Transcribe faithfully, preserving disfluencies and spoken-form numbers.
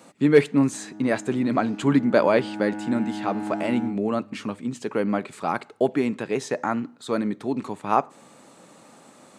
Wir möchten uns in erster Linie mal entschuldigen bei euch, weil Tina und ich haben vor einigen Monaten schon auf Instagram mal gefragt, ob ihr Interesse an so einem Methodenkoffer habt.